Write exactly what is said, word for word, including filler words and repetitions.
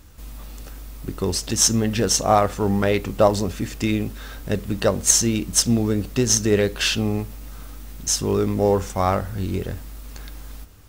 because these images are from May two thousand fifteen, and we can see it's moving this direction. It's will be more far here.